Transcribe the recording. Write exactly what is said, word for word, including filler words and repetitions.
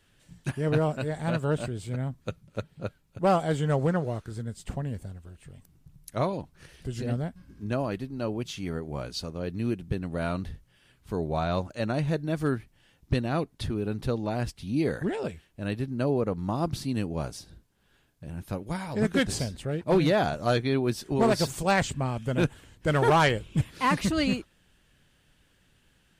Yeah, we all yeah, anniversaries, you know. Well, as you know, Winter Walk is in its twentieth anniversary. Oh. Did you See, know that? No, I didn't know which year it was, although I knew it had been around for a while, and I had never been out to it until last year. Really? And I didn't know what a mob scene it was. And I thought, wow, in look a good at this. sense, right? Oh, yeah. Like it was, well, more was... like a flash mob than a than a riot. Actually...